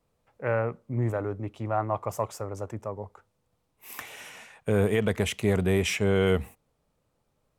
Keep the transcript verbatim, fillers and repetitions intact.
művelődni kívánnak a szakszervezeti tagok? Érdekes kérdés.